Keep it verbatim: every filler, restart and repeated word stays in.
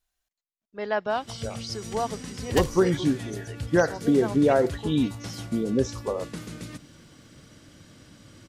Mais là-bas, yeah. tu se vois refuser l'accès. What brings you here? You have to be a V I P to be in this club.